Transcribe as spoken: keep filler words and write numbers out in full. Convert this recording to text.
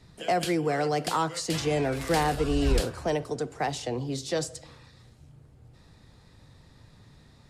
everywhere, like oxygen or gravity or clinical depression. He's just